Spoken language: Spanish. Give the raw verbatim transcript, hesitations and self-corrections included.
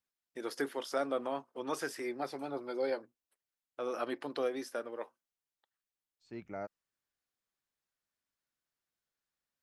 y lo estoy forzando, ¿no? O no sé si más o menos me doy a, a, a mi punto de vista, ¿no, bro? Sí, claro.